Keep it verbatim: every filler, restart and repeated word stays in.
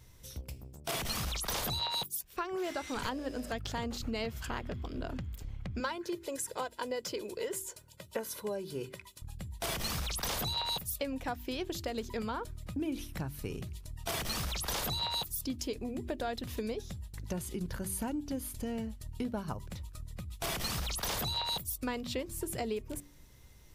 Fangen wir doch mal an mit unserer kleinen Schnellfragerunde. Mein Lieblingsort an der T U ist? Das Foyer. Im Café bestelle ich immer? Milchkaffee. Die T U bedeutet für mich? Das Interessanteste überhaupt. Mein schönstes Erlebnis?